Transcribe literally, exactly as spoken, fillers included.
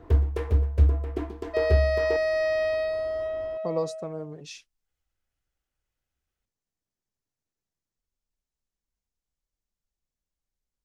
خلاص تمام ماشي.